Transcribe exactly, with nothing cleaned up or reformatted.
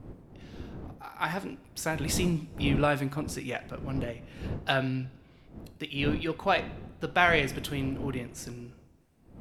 I haven't sadly seen you live in concert yet, but one day, um, that you you're quite the barriers between audience and